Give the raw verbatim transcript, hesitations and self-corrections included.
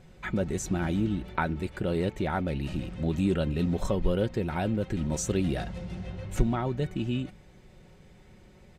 أحمد إسماعيل عن ذكريات عمله مديرا للمخابرات العامة المصرية ثم عودته